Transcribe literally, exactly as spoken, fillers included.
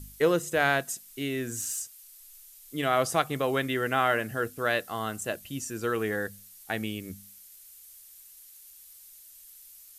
Illistadt is, you know, I was talking about Wendy Renard and her threat on set pieces earlier. I mean,